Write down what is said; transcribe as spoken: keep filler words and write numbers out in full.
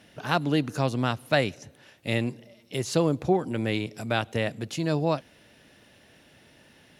I believe because of my faith, and it's so important to me about that. But you know what?